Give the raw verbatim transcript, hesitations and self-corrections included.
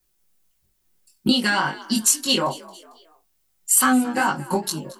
にがいちキロ、さんがごキロ。